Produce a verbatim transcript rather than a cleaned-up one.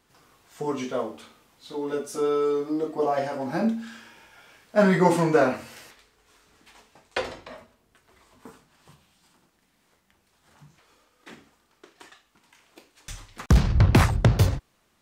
forge it out. So let's uh, look what I have on hand, and we go from there.